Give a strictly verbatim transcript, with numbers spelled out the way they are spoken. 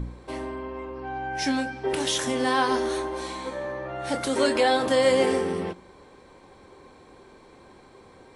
Je me cacherai là à te regarder.